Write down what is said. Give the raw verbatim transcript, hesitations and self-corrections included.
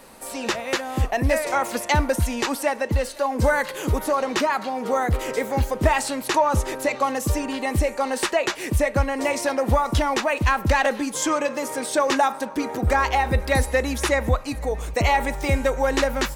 And this earth is embassy. Who said that this don't work? Who told him God won't work? If room for passion scores, take on the city, then take on the state. Take on the nation, the world can't wait. I've gotta be true to this and show love to people. Got evidence that each said we're equal. That everything that we're living